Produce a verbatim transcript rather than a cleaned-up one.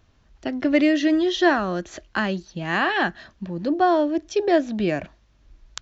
Так говори уже не жаловаться, а я буду баловать тебя, сбер